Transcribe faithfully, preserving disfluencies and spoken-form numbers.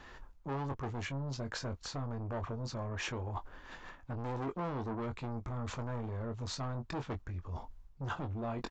All the provisions, except some in bottles, are ashore, and nearly all the working paraphernalia of the scientific people. No light,